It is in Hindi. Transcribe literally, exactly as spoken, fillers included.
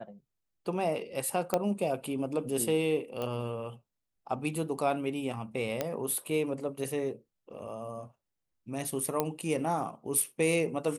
करेंगे। तो मैं ऐसा करूं क्या कि मतलब जैसे जी। अ, अभी जो दुकान मेरी यहाँ पे है उसके मतलब जैसे अ, मैं सोच रहा हूँ कि है ना उस पे मतलब